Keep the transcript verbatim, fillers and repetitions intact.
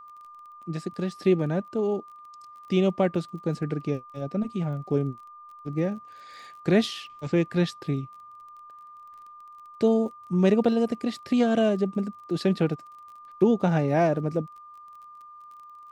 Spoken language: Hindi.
जैसे क्रश थ्री बना तो तीनों पार्ट उसको कंसिडर किया जाता ना कि हाँ कोई मर गया, क्रश और फिर क्रश थ्री। तो मेरे को पता लगा था क्रश थ्री आ रहा है जब मतलब उस टाइम छोटा था। टू कहाँ है यार, मतलब